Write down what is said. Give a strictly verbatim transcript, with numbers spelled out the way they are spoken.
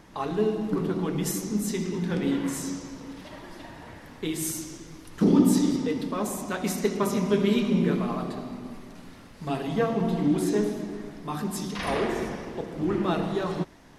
Alle Protagonisten sind unterwegs. Es tut sich etwas, da ist etwas in Bewegung geraten. Maria und Josef machen sich auf, obwohl Maria